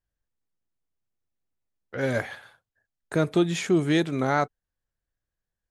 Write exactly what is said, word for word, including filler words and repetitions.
É, cantor de chuveiro nato.